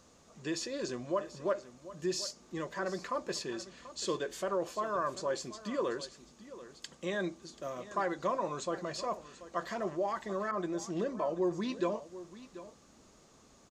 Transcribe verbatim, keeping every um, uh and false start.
this is and what, what this you know kind of encompasses, so that federal firearms license dealers and uh, private gun owners like myself are kind of walking around in this limbo where we don't